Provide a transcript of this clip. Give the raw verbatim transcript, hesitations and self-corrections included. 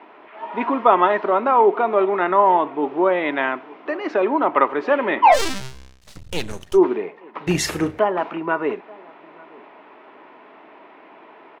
Disculpa, maestro, andaba buscando alguna notebook buena. ¿Tenés alguna para ofrecerme? En octubre, disfruta la primavera.